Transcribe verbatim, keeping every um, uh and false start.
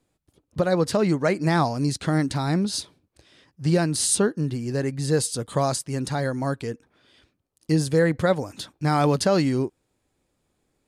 But I will tell you right now, in these current times, the uncertainty that exists across the entire market is very prevalent. Now, I will tell you,